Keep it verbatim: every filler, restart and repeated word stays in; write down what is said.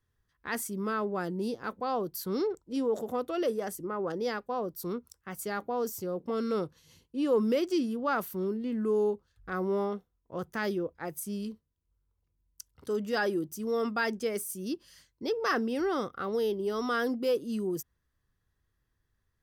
a sì máa wà ní apá ọ̀tún. Ihò kọ̀ọ̀kan tó lè yí a sì máa wà ní apá ọ̀tún àti apá òsì ọpọ́n náà. Ihò méjì yìí wà fún lílo àwọn ọ̀tayò àti tójú ayò tí wọ́n bá jẹ́ sí. Nígbà mìíràn àwọn ènìyàn máa ń gbé ihò